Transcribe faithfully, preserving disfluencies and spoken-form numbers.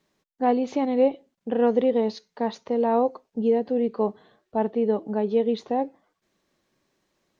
Galizian ere Rodríguez Castelaok gidaturiko Partido Galleguistak